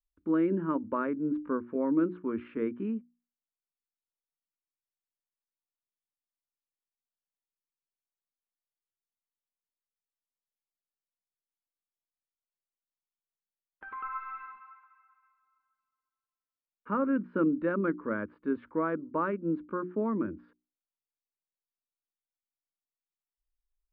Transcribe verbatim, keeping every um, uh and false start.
Explain how Biden's performance was shaky. How did some Democrats describe Biden's performance?